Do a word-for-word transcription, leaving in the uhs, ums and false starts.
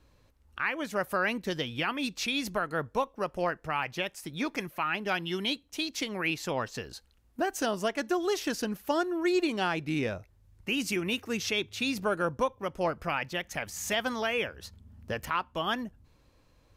I was referring to the Yummy Cheeseburger book report projects that you can find on Unique Teaching Resources. That sounds like a delicious and fun reading idea. These uniquely shaped cheeseburger book report projects have seven layers. The top bun,